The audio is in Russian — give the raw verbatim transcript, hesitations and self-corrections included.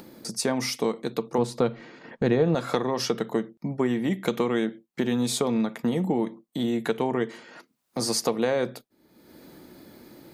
Тем, что это просто реально хороший такой боевик, который перенесен на книгу и который заставляет